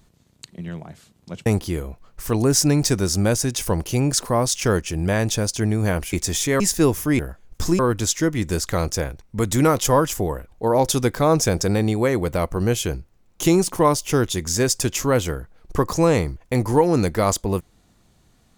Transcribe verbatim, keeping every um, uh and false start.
in your life. Let's Thank you for listening to this message from King's Cross Church in Manchester, New Hampshire. To share, please feel free to please or distribute this content, but do not charge for it or alter the content in any way without permission. King's Cross Church exists to treasure, proclaim, and grow in the gospel of